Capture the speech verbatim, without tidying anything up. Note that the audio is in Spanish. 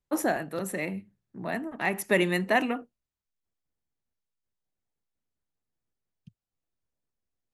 cosa, entonces, bueno, a experimentarlo.